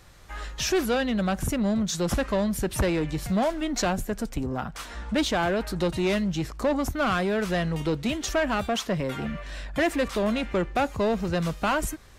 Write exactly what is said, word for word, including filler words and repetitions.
Shfrytëzojeni në maksimum çdo sekond sepse jo gjithmonë vijnë çaste të tilla. Beqarët do të jenë gjithë kohës në ajër dhe nuk do dinë çfarë hapash të hedhin. Reflektoni për pak kohë dhe më pas